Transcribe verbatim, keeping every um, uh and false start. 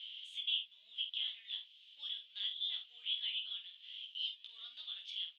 മനസ്സിനെ നോവിക്കാനുള്ള ഒരു നല്ല ഒഴികഴിവാണ് ഈ തുറന്നു പറച്ചില്.